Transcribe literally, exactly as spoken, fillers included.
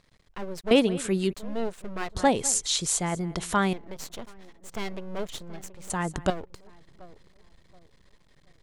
"I was waiting for you to move from my place," she said in defiant mischief, standing motionless beside the boat.